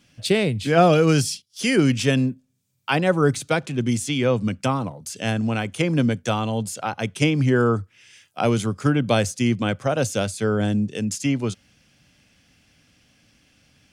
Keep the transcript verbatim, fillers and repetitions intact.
change. You know, it was huge. And I never expected to be C E O of McDonald's. And when I came to McDonald's, I, I came here, I was recruited by Steve, my predecessor, and, and Steve was